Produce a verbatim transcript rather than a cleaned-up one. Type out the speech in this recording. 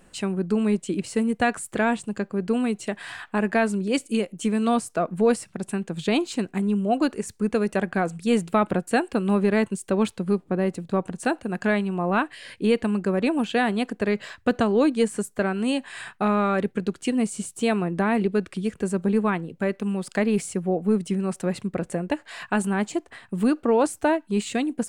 чем вы думаете, и все не так страшно, как вы думаете. Оргазм есть, и девяносто восемь процентов женщин, они могут испытывать оргазм. Есть два процента, но вероятность того, что вы попадаете в два процента, она крайне мала, и это мы говорим уже о некоторой патологии со стороны э, репродуктивной системы, да, либо каких-то заболеваний. Поэтому, скорее всего, вы в девяноста восьми процентах, а значит, вы просто еще не посмотрели